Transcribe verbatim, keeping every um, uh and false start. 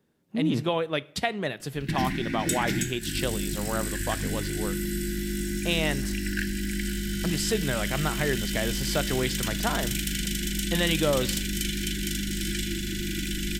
And mm. he's going, like, ten minutes of him talking about why he hates Chili's or wherever the fuck it was he worked. And I'm just sitting there like, I'm not hiring this guy. This is such a waste of my time. And then he goes,